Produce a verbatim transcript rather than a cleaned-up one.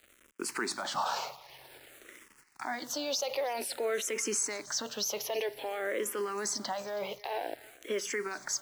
It's pretty special. All right, so your second round score of sixty-six, which was six under par, is the lowest in Tiger uh, history books.